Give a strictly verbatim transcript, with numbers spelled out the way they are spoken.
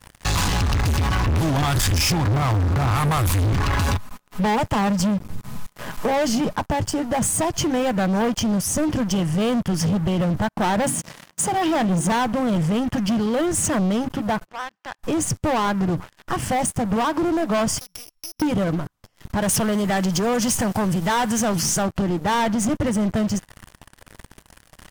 O Jornal da Amazon. Boa tarde. Hoje, a partir das sete e meia da noite, no Centro de Eventos Ribeirão Taquaras, será realizado um evento de lançamento da quarta Expo Agro, a festa do agronegócio de Ibirama. Para a solenidade de hoje, estão convidados as autoridades, representantes